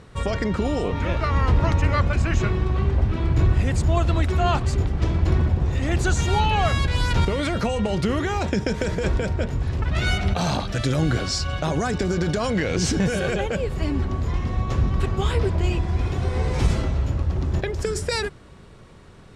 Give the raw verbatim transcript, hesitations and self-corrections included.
Fucking cool. Duke are approaching our position. It's more than we thought. It's a swarm. Those are called Molduga? Ah, oh, the Dodongas. Oh, right, they're the Dodongas. So many of them. But why would they? I'm so sad.